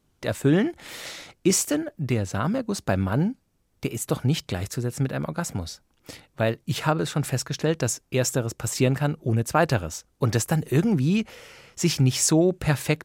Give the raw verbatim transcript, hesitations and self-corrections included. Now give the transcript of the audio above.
erfüllen. Ist denn der Samenerguss beim Mann, der ist doch nicht gleichzusetzen mit einem Orgasmus? Weil ich habe es schon festgestellt, dass Ersteres passieren kann ohne Zweiteres. Und das dann irgendwie sich nicht so perfekt